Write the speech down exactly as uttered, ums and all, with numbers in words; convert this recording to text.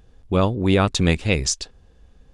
Well, we ought to make haste.